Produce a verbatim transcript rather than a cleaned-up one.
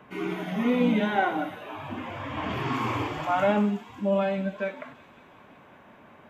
Ini ya kemarin mulai ngecek